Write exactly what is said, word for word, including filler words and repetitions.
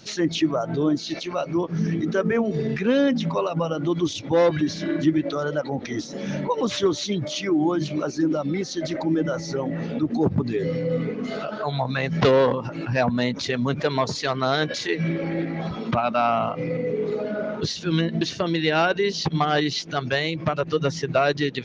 incentivador, incentivador e também um grande colaborador dos pobres de Vitória da Conquista. Como o senhor sentiu hoje fazendo a missa de encomendação do corpo dele? É um momento realmente muito emocionante para os familiares, mas também para toda a cidade de